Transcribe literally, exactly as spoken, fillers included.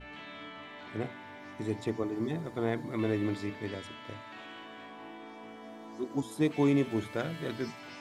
है ना? किसी अच्छे कॉलेज में अपना मैनेजमेंट सीख के जा सकता है। तो उससे कोई नहीं पूछता कि अगर